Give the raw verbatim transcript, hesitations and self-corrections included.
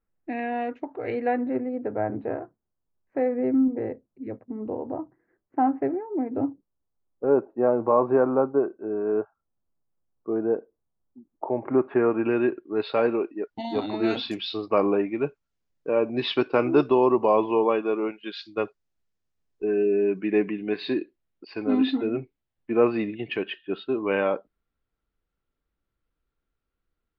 Ee, çok eğlenceliydi bence. Sevdiğim bir yapımdı o da. Sen seviyor muydun? Evet, yani bazı yerlerde e, böyle komplo teorileri vesaire ya- Ha, yapılıyor evet. Simpsons'larla ilgili. Yani nispeten de doğru, bazı olayları öncesinden e, bilebilmesi Hı hı. senaristlerin biraz ilginç açıkçası, veya